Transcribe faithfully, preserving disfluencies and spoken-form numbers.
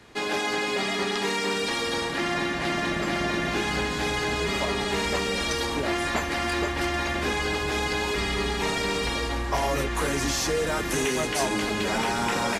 All the crazy shit I did tonight.